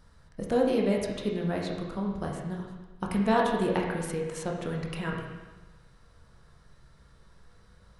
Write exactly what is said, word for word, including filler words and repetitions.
as though the events which he'd narrated were commonplace enough. I can vouch for the accuracy of the subjoined account.